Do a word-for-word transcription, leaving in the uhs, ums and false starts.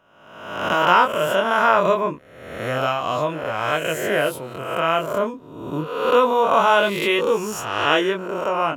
तदा प्रसन्नः अभवम् यदा अहं ग्राहकस्य सुखकार्थम् उत्तमोपहारं चेतुं साहाय्यं कृतवान्।